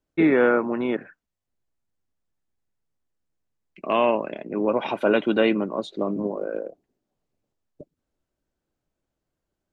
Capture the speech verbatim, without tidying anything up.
يا منير. اه يعني واروح حفلاته دايما اصلا و...